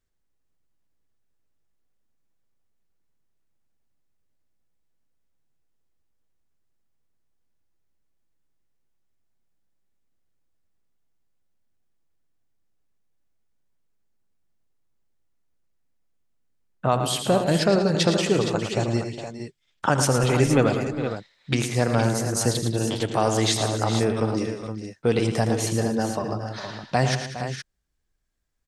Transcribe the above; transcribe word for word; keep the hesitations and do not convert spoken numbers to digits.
Abi süper. Ben şu an zaten çalışıyorum hani kendi hani sana şey dedim ya ben bilgisayar mühendisliğini seçmeden önce bazı işlerden anlıyorum diye böyle internet sitelerinden falan. Ben şu,